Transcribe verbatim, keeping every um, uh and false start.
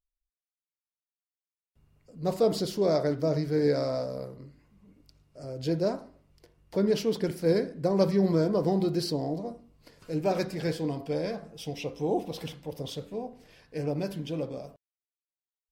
Ma femme, ce soir, elle va arriver à, à Jeddah. Première chose qu'elle fait, dans l'avion même, avant de descendre, elle va retirer son ampère, son chapeau, parce qu'elle porte un chapeau, et elle va mettre une djellaba.